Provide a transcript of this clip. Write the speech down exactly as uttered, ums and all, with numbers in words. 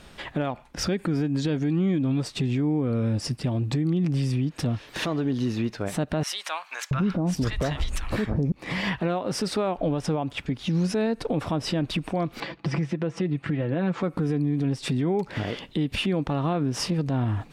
Alors, c'est vrai que vous êtes déjà venu dans nos studios, euh, c'était en deux mille dix-huit. Fin deux mille dix-huit, ouais. Ça passe vite, hein, n'est-ce pas? Vite, hein, très, très, très vite. Très, très vite. Alors, ce soir, on va savoir un petit peu qui vous êtes. On fera aussi un petit point de ce qui s'est passé depuis la dernière fois que vous êtes venu dans les studios. Ouais. Et puis, on parlera aussi d'un